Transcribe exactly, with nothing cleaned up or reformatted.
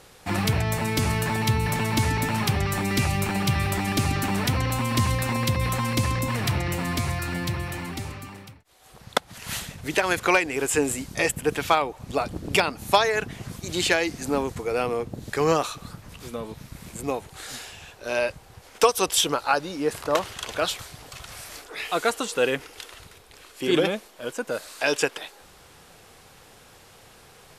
Witamy w kolejnej recenzji S T D T V dla Gunfire i dzisiaj znowu pogadamy o kołachach. Znowu. Znowu. E, to co trzyma Adi jest to, pokaż. A K sto cztery. Firmy? Firmy L C T. L C T.